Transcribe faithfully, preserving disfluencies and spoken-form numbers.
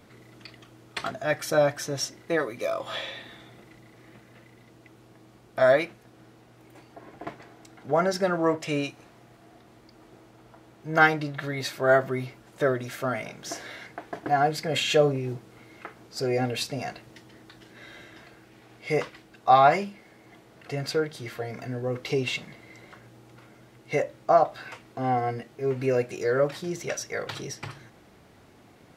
on x-axis. There we go. Alright. One is going to rotate ninety degrees for every thirty frames. Now I'm just going to show you so you understand. Hit I to insert a keyframe and a rotation. Hit up on, it would be like the arrow keys. Yes, arrow keys.